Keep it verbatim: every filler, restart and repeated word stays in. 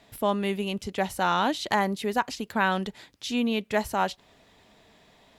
before moving into dressage, and she was actually crowned Junior Dressage